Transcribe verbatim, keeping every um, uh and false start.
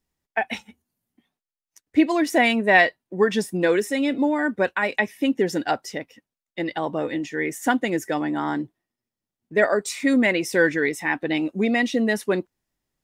uh, people are saying that we're just noticing it more, but I, I think there's an uptick in elbow injuries. Something is going on. There are too many surgeries happening. We mentioned this when